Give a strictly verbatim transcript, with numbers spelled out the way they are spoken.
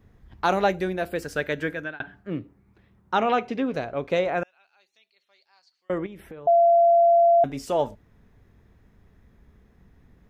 I don't like doing that face. It's like I drink and then I, mm. I don't like to do that, okay? And then I think if I ask for a refill, it'll be solved.